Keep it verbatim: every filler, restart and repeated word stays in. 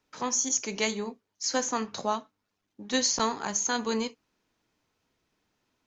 Francisque Gaillot, soixante-trois, deux cents à Saint-Bonnet.